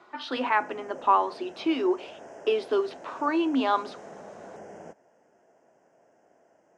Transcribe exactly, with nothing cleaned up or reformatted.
actually happen in the policy too is those premiums